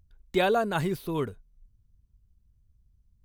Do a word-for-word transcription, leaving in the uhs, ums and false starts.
त्याला नाही सोड.